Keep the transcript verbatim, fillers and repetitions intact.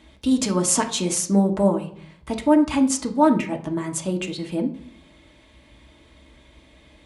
Peter was such a small boy that one tends to wonder at the man's hatred of him.